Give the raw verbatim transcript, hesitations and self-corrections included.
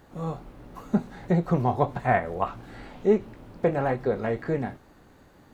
เออคุณหมอก็แปลกว่ะเป็นอะไรเกิดอะไรขึ้นอ่ะ